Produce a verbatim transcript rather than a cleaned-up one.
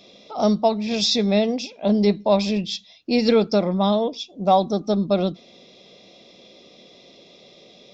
En pocs jaciments en dipòsits hidrotermals d'alta temperatura.